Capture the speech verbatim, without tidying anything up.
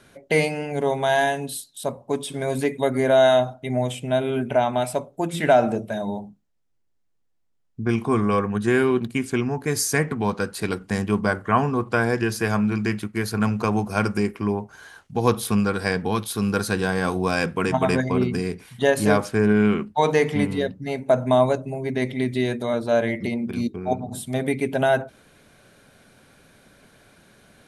Acting, romance, सब कुछ, music वगैरह, इमोशनल ड्रामा, सब कुछ ही डाल देते हैं वो। बिल्कुल। और मुझे उनकी फिल्मों के सेट बहुत अच्छे लगते हैं, जो बैकग्राउंड होता है, जैसे हम दिल दे चुके सनम का वो घर देख लो, बहुत सुंदर है, बहुत सुंदर सजाया हुआ है, बड़े हाँ बड़े भाई, पर्दे। जैसे या फिर वो देख लीजिए, हम्म। अपनी पद्मावत मूवी देख लीजिए दो हज़ार अठारह की, बिल्कुल। वो उसमें भी कितना